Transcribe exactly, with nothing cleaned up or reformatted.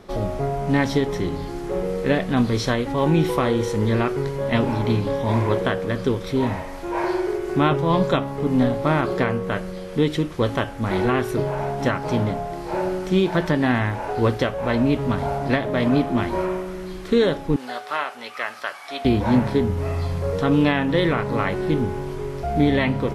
น่าเชื่อถือและนำไปใช้เพราะมีไฟสัญลักษณ์ แอล อี ดี ของหัวตัดและตัวเครื่องมาพร้อมกับคุณภาพการตัดด้วยชุดหัวตัดใหม่ล่าสุดจากทีเน็ตที่พัฒนาหัวจับใบมีดใหม่และใบมีดใหม่เพื่อคุณภาพในการตัดที่ดียิ่งขึ้นทำงานได้หลากหลายขึ้นมีแรงกด